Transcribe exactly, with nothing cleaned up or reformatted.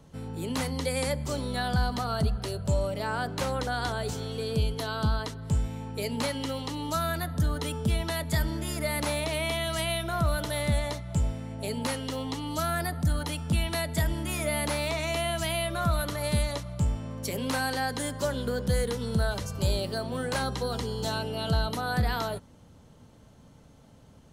ഇന്നെൻ്റെ കുഞ്ഞളമാരിക്ക് പോരാത്തോളായില്ലേ ഞാൻ എന്നെന്നും മാനത്തുദിക്കണ ചന്ദ്രനെ വേണോന്ന് എന്നെന്നും മാനത്തുദിക്കണ ചന്ദ്രനെ വേണോന്ന് ചെന്നാൽ അത് കൊണ്ടുതരുന്ന സ്നേഹമുള്ള പൊന്നാങ്ങളമാരായി